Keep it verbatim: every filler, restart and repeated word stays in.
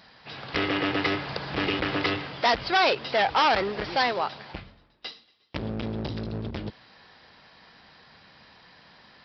That's right, they're on the sidewalk.